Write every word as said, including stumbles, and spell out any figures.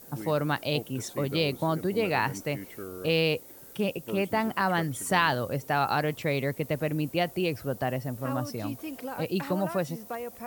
forma X o Y. Cuando tú llegaste, eh, ¿qué, ¿qué tan avanzado estaba AutoTrader que te permitía a ti explotar esa información? Eh, ¿Y cómo fue ese?